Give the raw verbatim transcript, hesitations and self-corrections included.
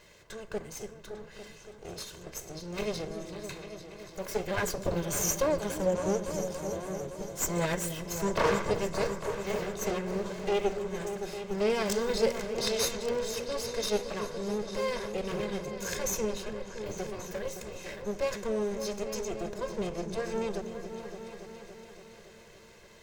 tout il connaissait tout. Et je trouvais que c'était génial et j'avais envie. Donc c'est grâce au premier assistant, grâce à l'amour, cinéaste, c'est un peu des deux, c'est l'amour et l'économie. Mais euh, non, j'ai, j'ai, je pense que j'ai... Alors, mon père et ma mère étaient très cinéphiles, ils étaient historistes. Mon père, quand j'étais petite, il était prof, mais il est devenu de...